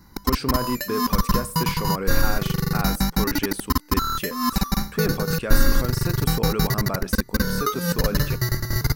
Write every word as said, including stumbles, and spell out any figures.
خوش اومدید به پادکست شماره هشت از پروژه سوخت جت. توی این پادکست میخوایم سه تا سوالو با هم بررسی کنیم. سه تا سوالی که